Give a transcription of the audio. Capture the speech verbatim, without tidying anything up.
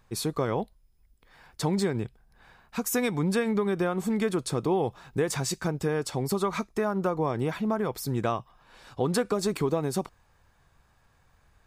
있을까요? 정지은님, 학생의 문제 행동에 대한 훈계조차도 내 자식한테 정서적 학대한다고 하니 할 말이 없습니다. 언제까지 교단에서